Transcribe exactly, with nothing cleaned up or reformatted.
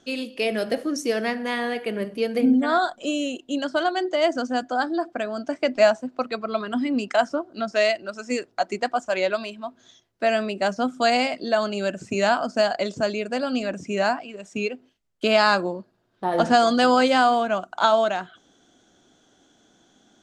Y que no te funciona nada, que no entiendes nada. No, y, y no solamente eso, o sea, todas las preguntas que te haces, porque por lo menos en mi caso, no sé, no sé si a ti te pasaría lo mismo, pero en mi caso fue la universidad, o sea, el salir de la universidad y decir, ¿qué hago? O Tal sea, ¿dónde voy ahora? Ahora.